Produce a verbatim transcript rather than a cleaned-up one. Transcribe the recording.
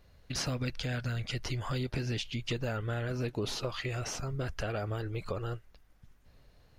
ثابت کرده‌اند که تیم‌های پزشکی که در معرض گستاخی هستند بدتر عمل می‌کنند.